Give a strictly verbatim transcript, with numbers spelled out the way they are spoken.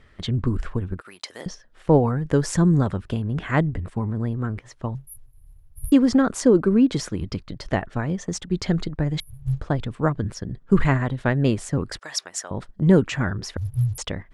imagine Booth would have agreed to this, for, though some love of gaming had been formerly among his faults, he was not so egregiously addicted to that vice as to be tempted by the plight of Robinson, who had, if I may so express myself, no charms for Esther.